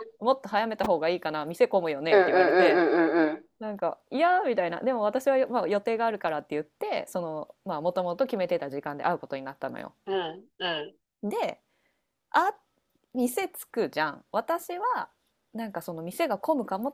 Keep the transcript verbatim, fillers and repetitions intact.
もっと早めた方がいいかな、店混むよねって言われて、うんうんうんうん、なんかいやみたいな、でも私は、まあ、予定があるからって言ってそのまあもともと決めてた時間で会うことになったのよ、うんうん、であ店着くじゃん、私はなんかその店が混むかもっ